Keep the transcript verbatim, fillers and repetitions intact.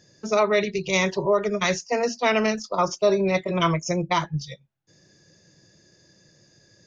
already began to organize tennis tournaments while studying economics in Göttingen.